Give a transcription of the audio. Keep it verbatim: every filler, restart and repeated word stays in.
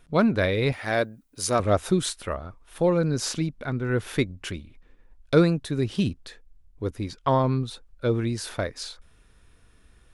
One day had Zarathustra fallen asleep under a fig tree, owing to the heat, with his arms over his face.